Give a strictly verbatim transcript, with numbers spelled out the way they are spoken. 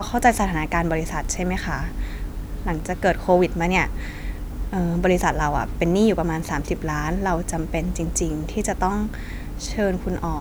เข้าใจสถานการณ์บริษัทใช่ไหมคะหลังจากเกิดโควิดมาเนี่ยบริษัทเราอ่ะเป็นหนี้อยู่ประมาณสามสิบล้านเราจำเป็นจริงๆที่จะต้องเชิญคุณออก